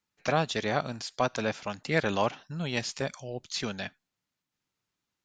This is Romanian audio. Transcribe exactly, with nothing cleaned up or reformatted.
Retragerea în spatele frontierelor nu este o opțiune.